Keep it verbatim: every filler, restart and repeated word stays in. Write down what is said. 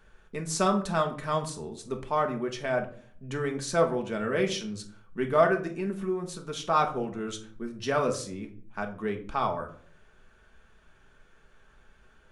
In some town councils, the party which had, during several generations, regarded the influence of the stockholders with jealousy had great power.